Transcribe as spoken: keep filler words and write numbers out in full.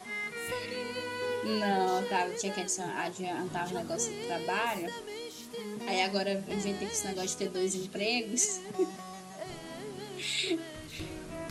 Não, tava, tinha que adiantar um negócio do trabalho. Aí agora eu inventei esse negócio de ter dois empregos.